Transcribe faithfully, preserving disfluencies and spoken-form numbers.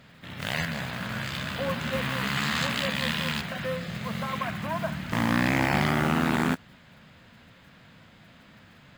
O Jesus, cadê o salva toda?